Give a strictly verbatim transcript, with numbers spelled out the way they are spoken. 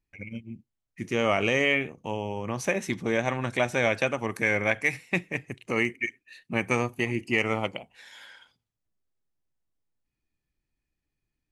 un sitio de ballet o no sé si podías darme unas clases de bachata porque de verdad que estoy con estos dos pies izquierdos acá.